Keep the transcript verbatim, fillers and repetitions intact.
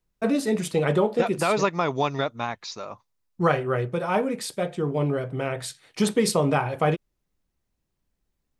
That is interesting. I don't think that, it's... That was like my one rep max, though. Right, right. But I would expect your one rep max, just based on that, if I